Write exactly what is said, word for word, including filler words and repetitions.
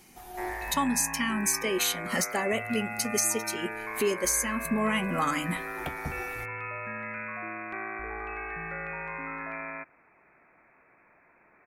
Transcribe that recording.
Thomastown station has direct link to the city via the South Morang Line.